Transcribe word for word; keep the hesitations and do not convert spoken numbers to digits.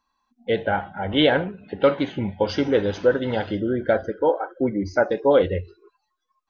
Eta, agian, etorkizun posible desberdinak irudikatzeko akuilu izateko ere.